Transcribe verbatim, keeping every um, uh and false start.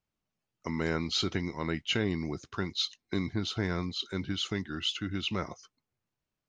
A man sitting on a chain with prints in his hands and his fingers to his mouth.